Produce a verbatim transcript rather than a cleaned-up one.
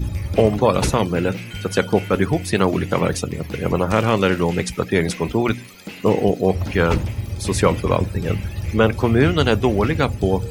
om bara samhället så att säga kopplade ihop sina olika verksamheter. Jag menar, här handlar det då om exploateringskontoret och, och, och eh, socialförvaltningen. Men kommunerna är dåliga på